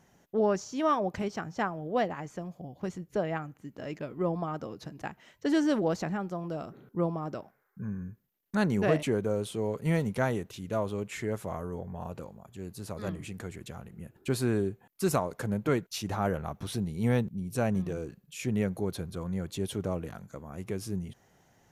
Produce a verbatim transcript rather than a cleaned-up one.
我希望我可以想象我未来生活会是这样子的一个 role model 的存在，这就是我想象中的 role model。嗯，那你会觉得说，因为你刚才也提到说缺乏 role model 嘛，就是至少在女性科学家里面、嗯、就是至少可能对其他人啦，不是你，因为你在你的训练过程中你有接触到两个嘛，一个是你